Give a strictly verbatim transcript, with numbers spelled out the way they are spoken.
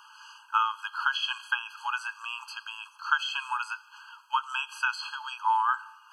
of the Christian faith. What does it mean to be Christian? What is it? What makes us who we are?